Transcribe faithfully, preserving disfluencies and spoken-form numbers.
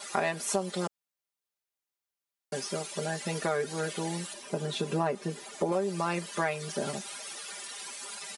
I am sometimes myself when I think over it all, that I should like to blow my brains out.